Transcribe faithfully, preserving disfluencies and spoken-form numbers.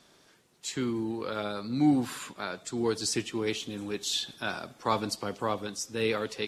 to uh, move uh, towards a situation in which, uh, province by province, they are taking